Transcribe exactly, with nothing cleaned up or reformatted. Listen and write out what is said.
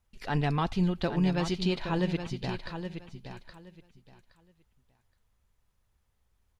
an der Martin-Luther-Universität Halle-Wittenberg.